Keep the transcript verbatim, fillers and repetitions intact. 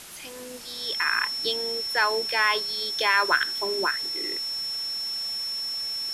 青衣牙鷹洲街依家橫風橫雨